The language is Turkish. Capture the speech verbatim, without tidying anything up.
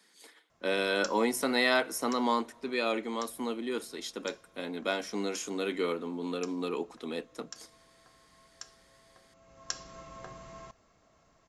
Ee, o insan eğer sana mantıklı bir argüman sunabiliyorsa, işte bak hani ben şunları şunları gördüm, bunları bunları okudum ettim.